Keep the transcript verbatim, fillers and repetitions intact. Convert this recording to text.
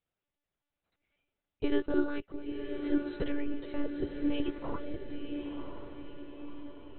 It is unlikely, considering Tess is made quietly.